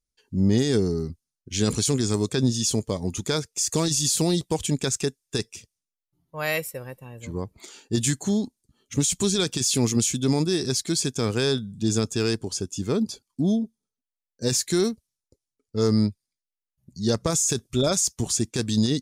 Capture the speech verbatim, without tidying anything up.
Mais euh, j'ai l'impression que les avocats n'y y sont pas. En tout cas, quand ils y sont, ils portent une casquette tech. Ouais, c'est vrai, t'as raison. Tu vois. Et du coup, je me suis posé la question, je me suis demandé, est-ce que c'est un réel désintérêt pour cet event ou est-ce que il euh, n'y a pas cette place pour ces cabinets